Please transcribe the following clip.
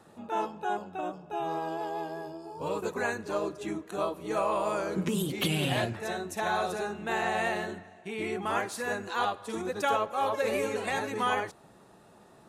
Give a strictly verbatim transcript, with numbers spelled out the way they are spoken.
Oh, the grand old Duke of York, he had ten thousand men. He marched them up to the top of the hill, and he marched